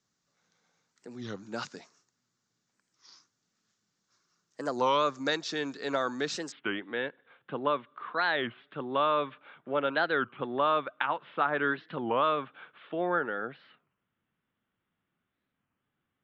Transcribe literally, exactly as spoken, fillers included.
and we have nothing. And the love mentioned in our mission statement, to love Christ, to love one another, to love outsiders, to love foreigners,